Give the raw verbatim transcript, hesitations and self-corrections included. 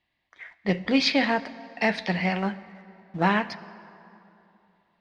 De plysje hat efterhelle wa't